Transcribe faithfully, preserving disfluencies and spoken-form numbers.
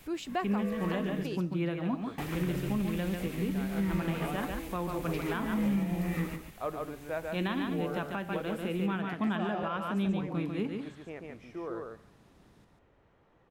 Pushback ஒரு spoon ஜீரகமும் ரெண்டு spoon மிளகு சேர்த்து நம்ம நைஸாக பவுடர் பண்ணிக்கலாம். ஏன்னா இந்த சப்பாத்தியோட செரிமானத்துக்கும் நல்ல வாசனையும் இருக்கும். இது